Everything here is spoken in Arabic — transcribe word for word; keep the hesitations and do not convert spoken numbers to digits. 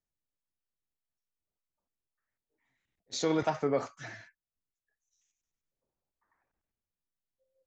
الشغل تحت ضغط.